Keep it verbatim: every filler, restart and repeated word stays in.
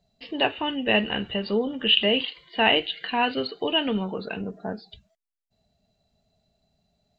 Die meisten davon werden an Person, Geschlecht, Zeit, Kasus oder Numerus angepasst.